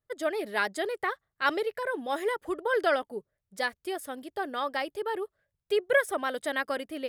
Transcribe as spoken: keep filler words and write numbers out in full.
ଜଣେ ରାଜନେତା ଆମେରିକାର ମହିଳା ଫୁଟବଲ ଦଳକୁ ଜାତୀୟ ସଙ୍ଗୀତ ନ ଗାଇଥିବାରୁ ତୀବ୍ର ସମାଲୋଚନା କରିଥିଲେ।